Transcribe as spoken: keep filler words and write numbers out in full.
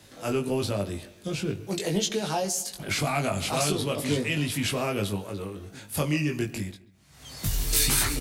Also großartig. Na schön. Und Enischke heißt? Schwager. Schwager so, ist okay. Ähnlich wie Schwager, so, also Familienmitglied.